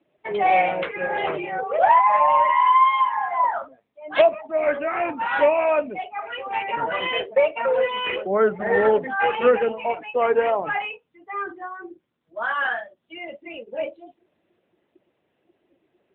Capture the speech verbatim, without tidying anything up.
Explosion! Gone! Where's the world freaking upside down? Sit down, John. One, two, three, wait.